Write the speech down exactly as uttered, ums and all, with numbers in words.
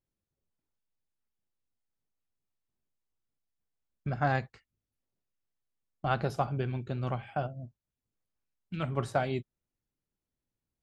معاك. معاك يا صاحبي، ممكن نروح نروح بورسعيد.